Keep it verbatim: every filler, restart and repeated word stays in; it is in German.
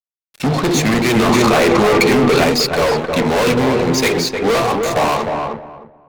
Suche Züge nach Freiburg im Breisgau, die morgen um sechs Uhr abfahren.